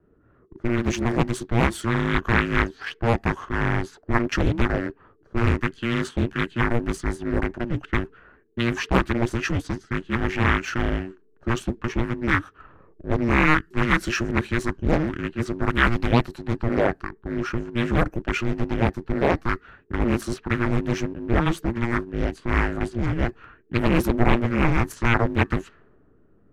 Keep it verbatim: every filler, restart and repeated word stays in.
Дуже нагода ситуацію, яка є в Штатах з кланчоудером. Це такі суп, які робиться з морепродуктів. І в штаті Масачусетс, які вважають, що цей суп пішов від них. Вони дивляться, що в них є закон, який забороняє додавати туди томати. Тому що в Нью-Йорку почали додавати томати, і вони це сприйняли дуже болісно для них, було це важливо. І вони заборонили це робити в